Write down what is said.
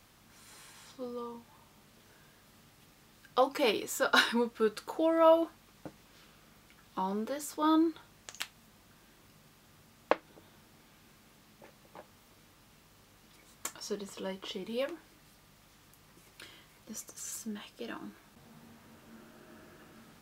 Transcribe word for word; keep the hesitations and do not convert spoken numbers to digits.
Flow. Okay, so I will put Coro on this one. So this light shade here. Just smack it on.